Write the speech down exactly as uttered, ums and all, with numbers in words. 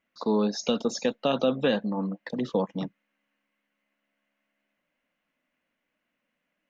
È stata scattata a Vernon, California.